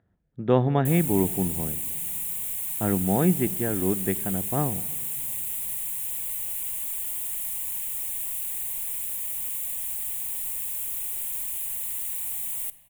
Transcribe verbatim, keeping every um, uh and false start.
দহ মাহেই বৰষুণ হয় আৰু মই যেতিয়া ৰ'দ দেখা নাপাওঁ